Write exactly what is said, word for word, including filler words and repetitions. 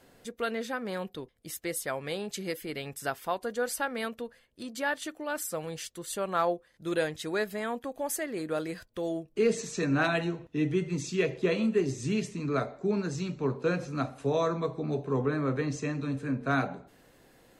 de planejamento, especialmente referentes à falta de orçamento e de articulação institucional. Durante o evento, o conselheiro alertou: esse cenário evidencia que ainda existem lacunas importantes na forma como o problema vem sendo enfrentado.